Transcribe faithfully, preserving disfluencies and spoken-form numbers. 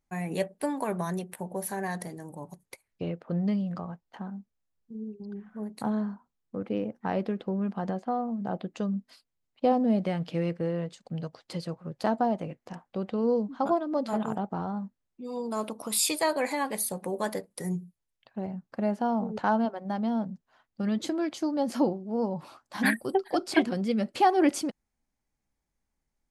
정말 예쁜 걸 많이 보고 살아야 되는 것 같아. 이게 본능인 것 같아. 음, 맞아. 아, 우리 아이들 도움을 받아서 나도 좀 피아노에 대한 계획을 조금 더 구체적으로 짜봐야 되겠다. 너도 나, 학원 한번 잘 나도, 알아봐. 음, 나도 곧 시작을 해야겠어. 뭐가 됐든. 그래. 그래서 음, 다음에 만나면 너는 춤을 추면서 오고 나는 꽃, 꽃을 던지면 피아노를 치면